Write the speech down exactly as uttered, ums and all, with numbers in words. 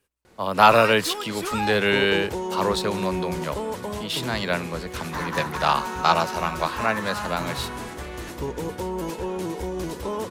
어 나라를 지키고 군대를 바로 세운 원동력, 이 신앙이라는 것에 감동이 됩니다. 나라 사랑과 하나님의 사랑을